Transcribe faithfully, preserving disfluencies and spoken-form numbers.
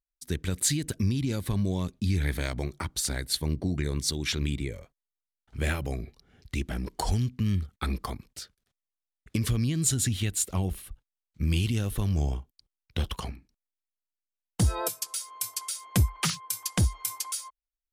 Platziert Mediaformor Ihre Werbung abseits von Google und Social Media. Werbung, die beim Kunden ankommt. Informieren Sie sich jetzt auf mediaformor punkt com.